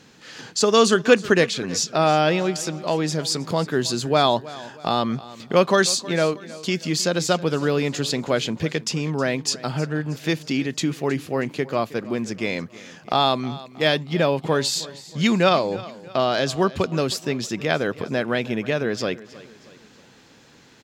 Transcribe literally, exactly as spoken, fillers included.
So those are good predictions. Uh, you know, we can always have some clunkers as well. Um, well, of course, you know, Keith, you set us up with a really interesting question. Pick a team ranked one fifty to two forty-four in kickoff that wins a game. Um, yeah, you know, of course, you know, uh, as we're putting those things together, putting that ranking together, it's like,